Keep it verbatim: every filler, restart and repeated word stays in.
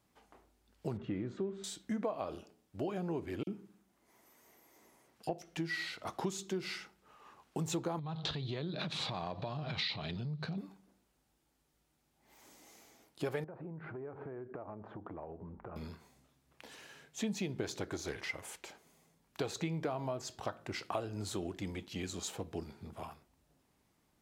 Und Jesus? Überall, wo er nur will, optisch, akustisch und sogar materiell erfahrbar erscheinen kann? Ja, wenn das Ihnen schwerfällt, daran zu glauben, dann sind Sie in bester Gesellschaft. Das ging damals praktisch allen so, die mit Jesus verbunden waren.